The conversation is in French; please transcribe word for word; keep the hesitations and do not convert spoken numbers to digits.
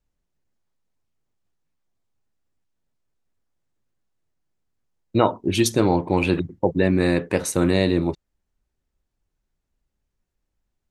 Non, justement, quand j'ai des problèmes euh, personnels, émotionnels,